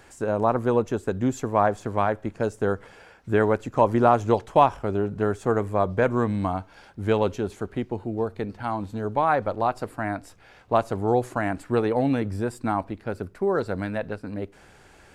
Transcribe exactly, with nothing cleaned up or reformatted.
A lot of villages that do survive, survive because they're, they're what you call village dortoir, or they're, they're sort of uh, bedroom uh, villages for people who work in towns nearby. But lots of France, lots of rural France really only exist now because of tourism, and that doesn't make